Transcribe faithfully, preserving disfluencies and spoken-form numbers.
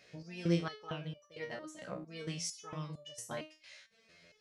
really like loud and clear. That was like a really strong, just like